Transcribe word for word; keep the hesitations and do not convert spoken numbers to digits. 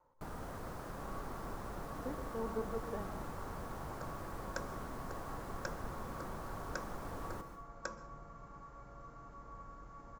ЛГБТ.